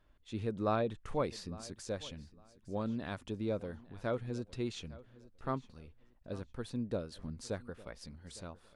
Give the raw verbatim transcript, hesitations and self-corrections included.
She had lied twice in succession, one after the other, without hesitation, promptly, as a person does when sacrificing herself.